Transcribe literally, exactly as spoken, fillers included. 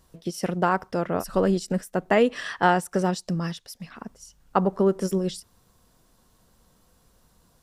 якийсь редактор психологічних статей сказав, що ти маєш посміхатися. Або коли ти злишся.